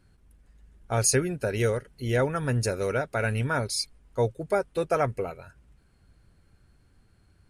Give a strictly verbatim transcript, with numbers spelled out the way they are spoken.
Al seu interior hi ha una menjadora per a animals que ocupa tota l'amplada.